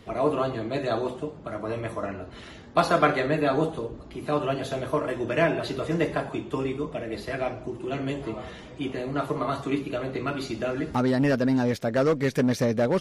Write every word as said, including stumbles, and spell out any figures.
para otro año en mes de agosto para poder mejorarla. Pasa para que en mes de agosto, quizá otro año sea mejor, recuperar la situación del casco histórico para que se haga culturalmente y de una forma más turísticamente más visitable. Avellaneda también ha destacado que este mes de agosto